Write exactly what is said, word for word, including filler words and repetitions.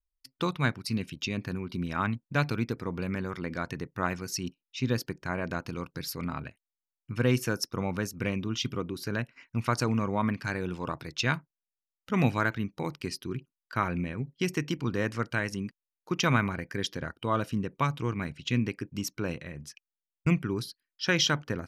tot mai puțin eficientă în ultimii ani datorită problemelor legate de privacy și respectarea datelor personale. Vrei să-ți promovezi brandul și produsele în fața unor oameni care îl vor aprecia? Promovarea prin podcasturi, ca al meu, este tipul de advertising cu cea mai mare creștere actuală, fiind de patru ori mai eficient decât display ads. În plus, șaizeci și șapte la